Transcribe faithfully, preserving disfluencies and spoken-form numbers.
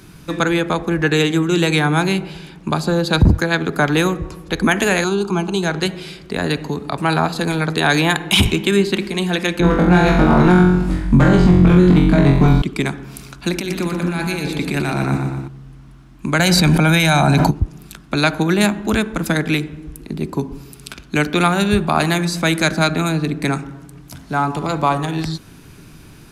ਉੱਪਰ ਵੀ ਆਪਾਂ ਪੂਰੀ ਡਿਟੇਲ ਜੀ ਵੀਡੀਓ ਲੈ ਕੇ ਆਵਾਂਗੇ। बस सबसक्राइब कर लियो तो कमेंट करेगा, कमेंट नहीं करते। तो आ देखो अपना लास्ट सेकंड लड़ते आ गए हैं। ये भी इस तरीके नहीं हल्के हल्के बटन बना के लगाना, बड़ा ही सिंपल तरीका देखो इस तरीके ना हल्के हल्के बटन बना के इस तरीके लगाना, बड़ा ही सिंपल वे। आ देखो पल्ला खोल लिया पूरे परफेक्टली। देखो लड़ते लाने बाजना भी सफाई कर सकते हो इस तरीके ना, लाने तो बाद बाजना भी